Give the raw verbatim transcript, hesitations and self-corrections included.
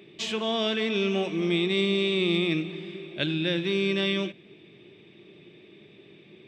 بشرى للمؤمنين الذين يقيمون